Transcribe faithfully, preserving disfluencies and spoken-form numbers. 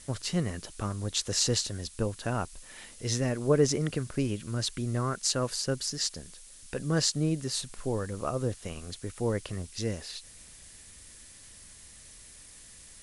well, tenet upon which the system is built up is that what is incomplete must be not self-subsistent, but must need the support of other things before it can exist.